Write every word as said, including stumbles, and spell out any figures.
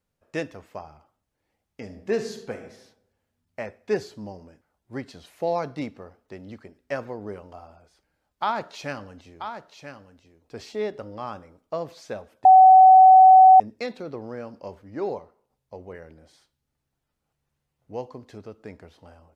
identify in this space at this moment reaches far deeper than you can ever realize. I challenge you, I challenge you to shed the lining of self and enter the realm of your awareness. Welcome to the Thinker's Lounge.